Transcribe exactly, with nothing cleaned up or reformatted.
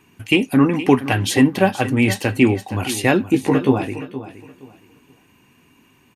convertir en un important centre administratiu, comercial i portuari.